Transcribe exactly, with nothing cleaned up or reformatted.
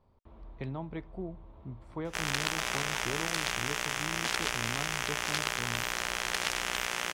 El nombre Q fue acuñado por el geólogo y piloto bíblico Hernán Besson Júnior